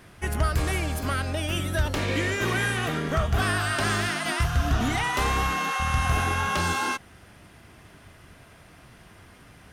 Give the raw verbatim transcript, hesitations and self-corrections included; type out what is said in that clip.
It's my needs, my needs, uh, you will provide. Yeah.